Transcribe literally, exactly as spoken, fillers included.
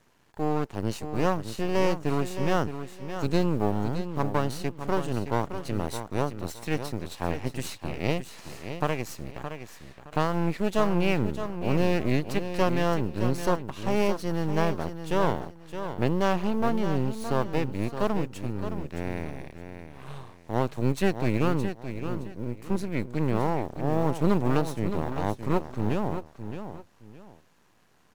다니시고요. 실내에 들어오시면 굳은 몸 한 번씩 풀어주는 거 잊지 마시고요. 또 스트레칭도 잘 해주시길 바라겠습니다. 강효정님, 오늘 일찍 자면 눈썹 하얘지는 날 맞죠? 맨날 할머니 눈썹에 밀가루 묻혔는데 어, 동지에 또 이런, 또 이런 풍습이 있군요. 어, 저는 몰랐습니다. 아, 그렇군요.